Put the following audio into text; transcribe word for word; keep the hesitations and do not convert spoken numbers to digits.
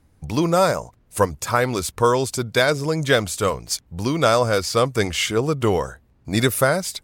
Blue Nile. From timeless pearls to dazzling gemstones, Blue Nile has something she'll adore. Need it fast?